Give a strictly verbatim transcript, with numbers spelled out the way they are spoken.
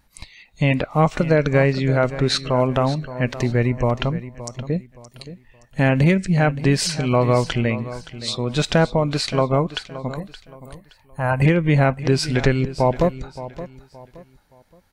And after that, guys, you have to scroll down at the very bottom. Okay, and here we have this logout link. So just tap on this logout. Okay, and here we have this little pop-up.